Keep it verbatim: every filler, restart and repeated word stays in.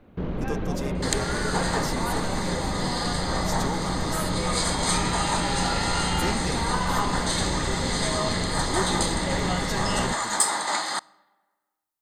ウドット ジェーピー で配信されている視聴版です。全編オーディオ